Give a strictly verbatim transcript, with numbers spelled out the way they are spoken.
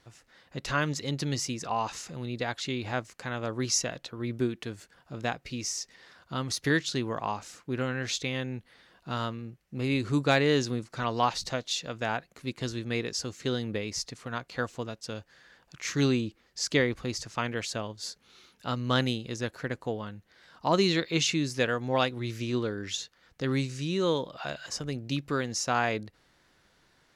at times intimacy's off, and we need to actually have kind of a reset, a reboot of, of that piece. Um, spiritually, we're off. We don't understand um, maybe who God is, and we've kind of lost touch of that because we've made it so feeling-based. If we're not careful, that's a, a truly scary place to find ourselves. Uh, money is a critical one. All these are issues that are more like revealers. They reveal uh, something deeper inside